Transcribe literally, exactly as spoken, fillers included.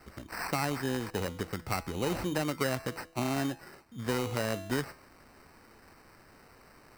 sizes, they have different population demographics, and they have this